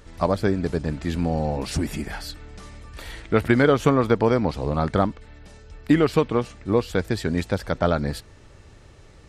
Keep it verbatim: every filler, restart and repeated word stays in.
a base de independentismos suicidas. Los primeros son los de Podemos o Donald Trump, y los otros, los secesionistas catalanes